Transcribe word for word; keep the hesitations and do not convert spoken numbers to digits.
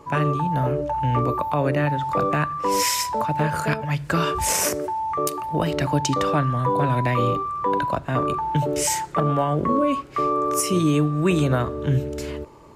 Bali nó bố có ở đây được có ta có ta khá my god ui ta có chỉ thon mà qua là đây có ta ăn máu ui chi vị nó